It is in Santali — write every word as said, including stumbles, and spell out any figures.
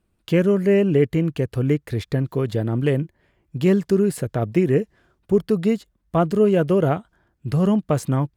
ᱠᱮᱨᱚᱞ ᱨᱮ ᱞᱮᱴᱤᱱ ᱠᱮᱛᱷᱚᱞᱤᱠ ᱠᱷᱨᱤᱥᱴᱟᱱ ᱠᱚ ᱡᱟᱱᱟᱢ ᱞᱮᱱ ᱜᱮᱞ ᱛᱩᱨᱩᱭ ᱥᱚᱛᱟᱵᱽᱫᱤ ᱨᱮ ᱯᱩᱨᱛᱩᱜᱤᱡ ᱯᱟᱫᱽᱨᱳᱭᱟᱫᱳᱨ ᱟᱜ ᱫᱷᱚᱨᱚᱢ ᱯᱟᱥᱱᱟᱣ